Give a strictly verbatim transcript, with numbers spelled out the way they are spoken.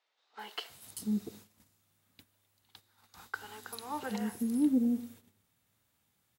Like, mm-hmm. I'm gonna come over there. Come over there.